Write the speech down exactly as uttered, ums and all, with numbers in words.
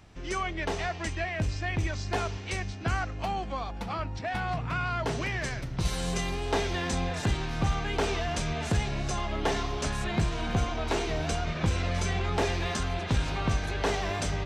Viewing it every day and say to yourself, it's not over until I win. Sing women, sing for the year, sing for the left, sing for the beer. Sing women, just for today.